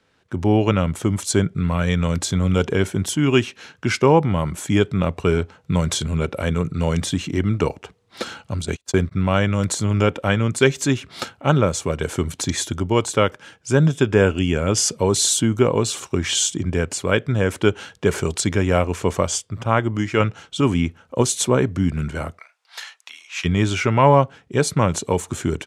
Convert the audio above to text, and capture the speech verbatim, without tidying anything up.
geboren am fünfzehnten Mai neunzehnhundertelf in Zürich, gestorben am vierten April neunzehnhunderteinundneunzig eben dort. Am sechzehnten Mai neunzehnhunderteinundsechzig, Anlass war der fünfzigste Geburtstag, sendete der R I A S Auszüge aus Frischs in der zweiten Hälfte der vierziger Jahre verfassten Tagebüchern sowie aus zwei Bühnenwerken. Die Chinesische Mauer, erstmals aufgeführt